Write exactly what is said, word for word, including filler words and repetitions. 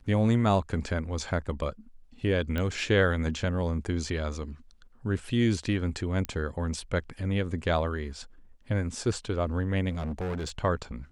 The only malcontent was Hecabutt. He had no share in the general enthusiasm, refused even to enter or inspect any of the galleries, and insisted on remaining on board his tartan.